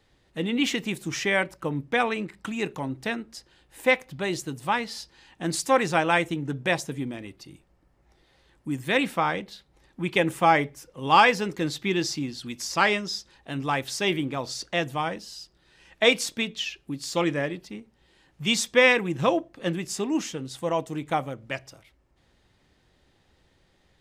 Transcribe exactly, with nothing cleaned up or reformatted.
An initiative to share compelling, clear content, fact-based advice, and stories highlighting the best of humanity. With Verified, we can fight lies and conspiracies with science and life-saving health advice, hate speech with solidarity, despair with hope and with solutions for how to recover better.